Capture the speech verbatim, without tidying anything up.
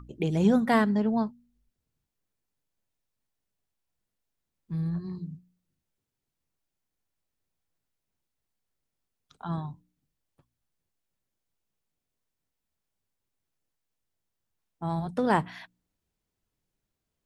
để lấy hương cam thôi đúng không? Ừm. Ờ. Ờ, tức là